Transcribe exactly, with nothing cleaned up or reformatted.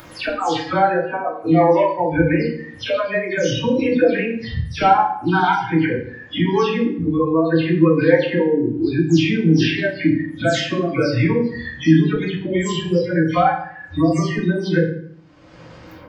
está na Austrália, está na Europa, obviamente, está na América do Sul e também está na África. E hoje, do lado aqui do André, que é o executivo, o chefe da Acciona Brasil, e juntamente com o Wilson da Sanepar, nós assinamos